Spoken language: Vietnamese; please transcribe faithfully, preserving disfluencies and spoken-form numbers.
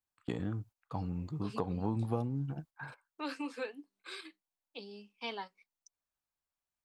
Vậy còn còn vương vấn. Vương vấn. Ê, hay là